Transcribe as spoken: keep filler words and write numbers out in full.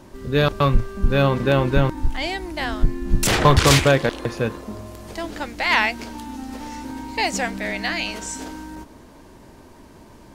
Down, down, down, down. I am down. Don't come back, I said. Don't come back? You guys aren't very nice.